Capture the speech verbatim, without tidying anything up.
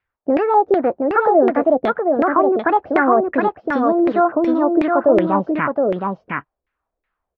ヌルウェイキューブ、北部を訪れて、北部を訪れて、コレクションを作り、知人に情報を送ることを依頼した。